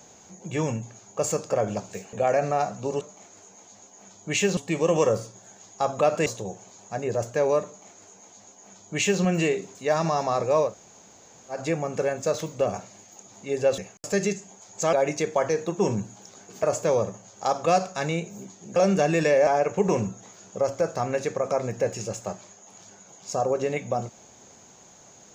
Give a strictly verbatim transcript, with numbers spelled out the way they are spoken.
घेऊन कसरत करावी लागते। गाड्यांना दूर विशेष गोष्टीबरोबरच अपघातही असतो आणि रस्त्यावर विशेष म्हणजे या महामार्गावर राज्यमंत्र्यांचा सुद्धा ये जा रस्त्याची गाडीचे पाटे तुटून रस्त्यावर अपघात आणि गळण झालेल्या टायर फुटून रस्त्यात थांबण्याचे प्रकार नित्याचीच असतात। सार्वजनिक बांध